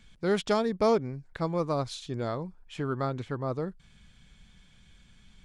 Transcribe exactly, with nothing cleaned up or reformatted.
"There's Johnny Bowden come with us, you know," she reminded her mother.